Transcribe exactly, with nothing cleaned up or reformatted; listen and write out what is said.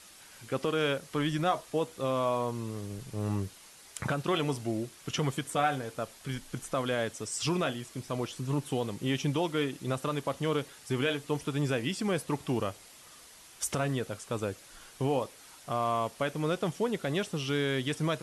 которая проведена под э, контролем СБУ, причем официально это представляется, с журналистским, самой, с информационным. И очень долго иностранные партнеры заявляли в том, что это независимая структура в стране, так сказать. Вот. Поэтому на этом фоне, конечно же, если мы